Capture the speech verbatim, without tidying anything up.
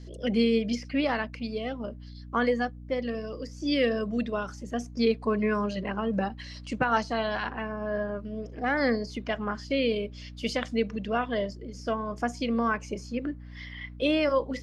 des biscuits à la cuillère. On les appelle euh, aussi euh, boudoirs. C'est ça ce qui est connu en général. Bah, tu pars à, cha- à- à un supermarché et tu cherches des boudoirs. euh, Ils sont facilement accessibles. Et euh,